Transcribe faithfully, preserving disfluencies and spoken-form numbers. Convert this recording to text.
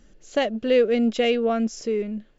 Set blue in J one soon.